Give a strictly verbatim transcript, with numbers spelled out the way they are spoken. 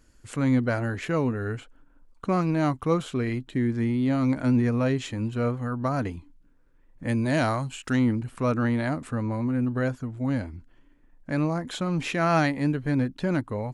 fling about her shoulders, clung now closely to the young undulations of her body, and now streamed fluttering out for a moment in a breath of wind, and like some shy, independent tentacle,